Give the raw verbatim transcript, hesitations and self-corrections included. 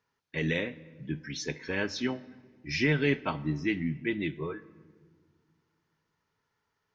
Elle est, depuis sa création, gérée par des élus bénévoles.